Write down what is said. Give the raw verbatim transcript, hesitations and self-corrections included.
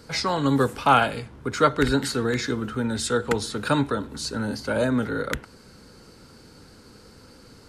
Rational number pi, which represents the ratio between a circle's circumference and its diameter,